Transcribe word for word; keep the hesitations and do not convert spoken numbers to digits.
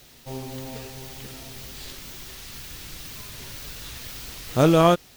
هل